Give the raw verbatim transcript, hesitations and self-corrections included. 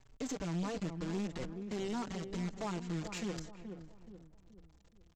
Isabel might have believed it, and not have been far from the truth.